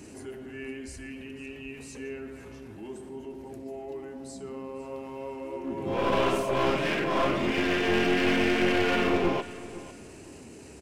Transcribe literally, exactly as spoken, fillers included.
Церкви соединений всех, Господу помолимся. Господи, помилуй.